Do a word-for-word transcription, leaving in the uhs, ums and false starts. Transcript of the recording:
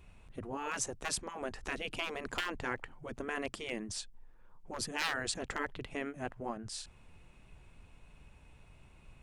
It was at this moment that he came in contact with the Manichaeans, whose errors attracted him at once.